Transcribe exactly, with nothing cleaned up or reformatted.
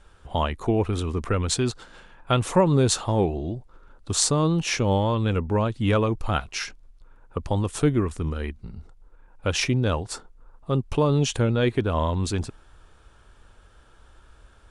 high quarters of the premises, and from this hole the sun shone in a bright yellow patch upon the figure of the maiden as she knelt and plunged her naked arms into